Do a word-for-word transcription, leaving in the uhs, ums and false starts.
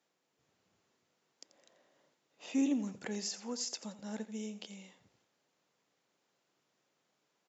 фильмы производства норвегии